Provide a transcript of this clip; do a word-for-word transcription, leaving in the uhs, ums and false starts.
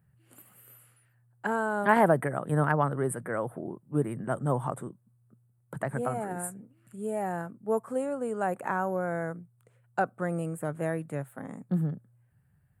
Um, I have a girl. You know, I want to raise a girl who really know how to protect her yeah, boundaries. Yeah. Well, clearly, like, our upbringings are very different. Mm-hmm.